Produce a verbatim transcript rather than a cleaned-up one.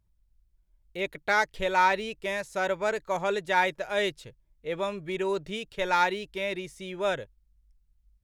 एकटा खेलाड़ीकेँ सर्वर कहल जाइत अछि एवं विरोधी खेलाड़ीकेँ रिसीवर।